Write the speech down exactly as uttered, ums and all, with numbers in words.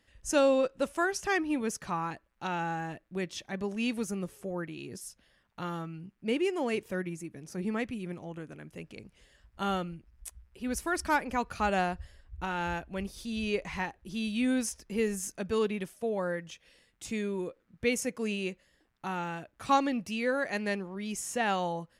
So the first time he was caught, uh, which I believe was in the forties, um, maybe in the late thirties even. So he might be even older than I'm thinking. Um, he was first caught in Calcutta uh, when he ha- he used his ability to forge to basically uh, commandeer and then resell